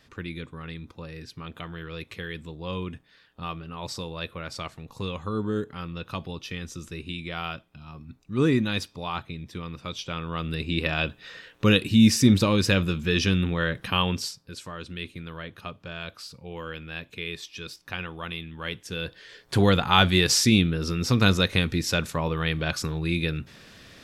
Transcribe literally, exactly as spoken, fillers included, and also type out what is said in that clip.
pretty good running plays. Montgomery really carried the load. Um, and also like what I saw from Khalil Herbert on the couple of chances that he got. Um, really nice blocking too on the touchdown run that he had. But it, he seems to always have the vision where it counts as far as making the right cutbacks, or in that case, just kind of running right to, to where the obvious seam is. And sometimes that can't be said for all the running backs in the league. And